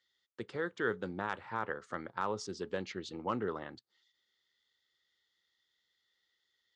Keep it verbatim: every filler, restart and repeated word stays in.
The character of the Mad Hatter from Alice's Adventures in Wonderland